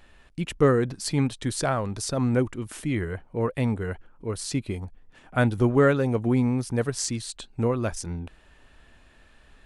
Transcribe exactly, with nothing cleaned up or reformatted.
Each bird seemed to sound some note of fear or anger or seeking, and the whirling of wings never ceased nor lessened.